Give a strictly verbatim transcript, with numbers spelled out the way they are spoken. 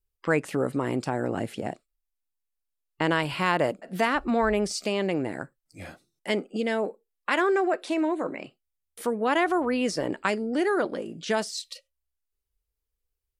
breakthrough of my entire life yet. And I had it that morning standing there. Yeah. And, you know, I don't know what came over me. For whatever reason, I literally just